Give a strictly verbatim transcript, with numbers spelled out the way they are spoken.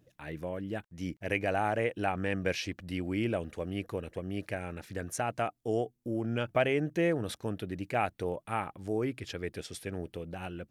hai voglia di regalare la membership di Will a un tuo amico, una tua amica, una fidanzata o un parente, uno sconto dedicato a voi che ci avete sostenuto dal